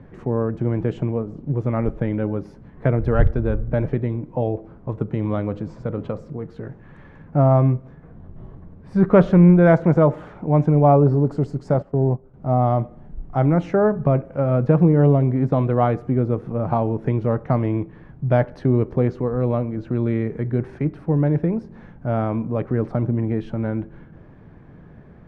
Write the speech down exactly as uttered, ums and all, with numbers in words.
for documentation was, was another thing that was kind of directed at benefiting all of the Beam languages instead of just Elixir. Um, this is a question that I ask myself once in a while, is Elixir successful? Uh, I'm not sure, but uh, definitely Erlang is on the rise because of uh, how things are coming back to a place where Erlang is really a good fit for many things, um, like real-time communication and